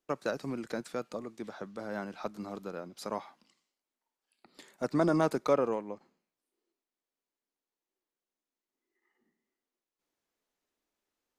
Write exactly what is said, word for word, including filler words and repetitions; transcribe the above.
بتاعتهم اللي كانت فيها التألق دي بحبها يعني لحد النهارده يعني بصراحة. اتمنى انها تتكرر والله.